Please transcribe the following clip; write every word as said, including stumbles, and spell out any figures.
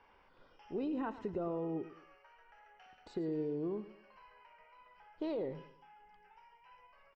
We have to go to here.